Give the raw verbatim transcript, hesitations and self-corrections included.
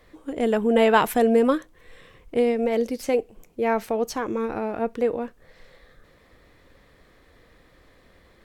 Eller hun er i hvert fald med mig, øh, med alle de ting, jeg foretager mig og oplever.